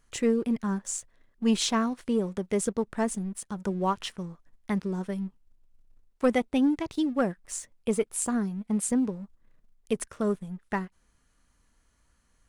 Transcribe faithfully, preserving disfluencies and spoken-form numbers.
true in us, we shall feel the visible presence of the watchful and loving. For the thing that he works is its sign and symbol, its clothing fact.